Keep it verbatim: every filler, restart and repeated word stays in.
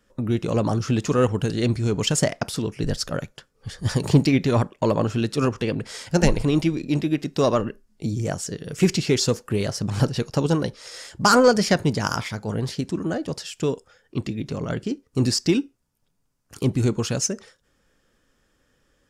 ইন্টিগ্রিটিওয়ালা মানুষ হলে চোরের ভোটে যে এমপি হয়ে বসে আছে, অ্যাবসোলুটলি দ্যাটস কারেক্ট। ইন্টিগ্রিটিওয়ালা মানুষ হলে চোরের ভোটে কেমনি? এখন দেখেন এখানে ইন্টিগ্রিটি তো আবার ইয়ে আছে, ফিফটি শেডস অফ গ্রে আছে বাংলাদেশের, কথা বোঝেন নাই? বাংলাদেশে আপনি যা আশা করেন সেই তুলনায় যথেষ্ট ইন্টিগ্রিটিওয়ালা আর কি, কিন্তু স্টিল এমপি হয়ে বসে আছে।